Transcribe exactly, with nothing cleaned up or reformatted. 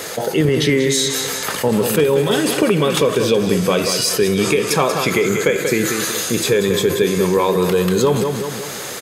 images on the film, and it's pretty much like a zombie basis thing. You get touched, you get infected, you turn into a demon rather than a zombie.